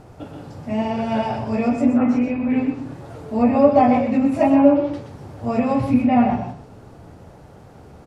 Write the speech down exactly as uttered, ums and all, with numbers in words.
ഓരോ സിനിമ ചെയ്യുമ്പോഴും ഓരോ തലേ ദിവസങ്ങളും ഓരോ ഫീലാണ്.